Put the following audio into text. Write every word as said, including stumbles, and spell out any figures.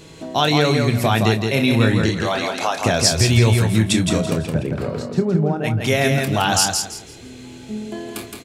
Audio, you can find it anywhere you get your audio podcasts. Video for YouTube, go search Betting Pros. Two and one again last